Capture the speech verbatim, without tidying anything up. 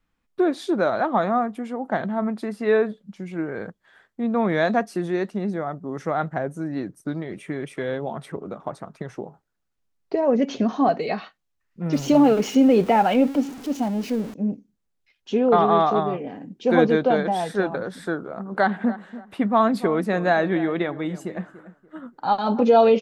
对，是的，那好像就是我感觉他们这些就是运动员，他其实也挺喜欢，比如说安排自己子女去学网球的，好像听说。对啊，我觉得挺好的呀，就希望嗯嗯，有新的一代吧，因为不不想就是嗯，只有啊就是这啊啊，个人之后就对对对，断代这是的，样子。是的，我感觉乒乓球现在就有点危险。啊，不知道为